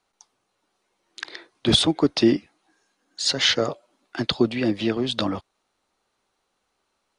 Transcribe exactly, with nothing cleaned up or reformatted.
De son côté, Sasha introduit un virus dans leur